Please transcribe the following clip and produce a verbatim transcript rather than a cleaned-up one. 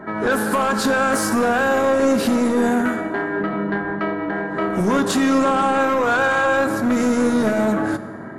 If I just lay here, would you lie with me? And